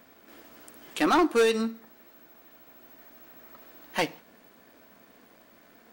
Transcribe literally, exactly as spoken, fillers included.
Come on, Puddin'. Hey.